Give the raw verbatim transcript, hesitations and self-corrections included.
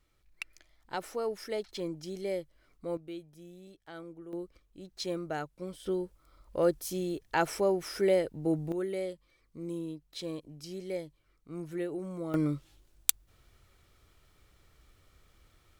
Afuɛ-uflɛcɛndi mɔbɛdi anglo icɛnbakun-so ɔti afuɛ-uflɛbɔbɔ ni cɛndi uvlɛ umuɛnu.